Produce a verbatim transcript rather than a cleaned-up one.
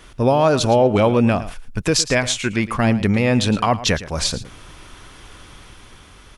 The law is all well enough, but this dastardly crime demands an object lesson.